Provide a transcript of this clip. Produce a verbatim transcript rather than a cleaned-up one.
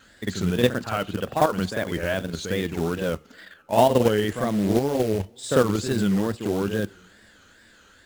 of the different types of departments that we have in the state of Georgia, all the way from rural services in North Georgia